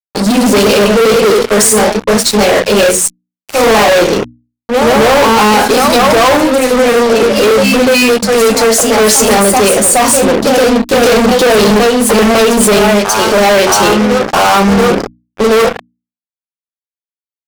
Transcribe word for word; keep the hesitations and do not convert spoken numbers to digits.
using a really good personality questionnaire is clarity. No, uh, if you don't really a really good personality assessment, you can, you can gain amazing, amazing clarity. Um, you know,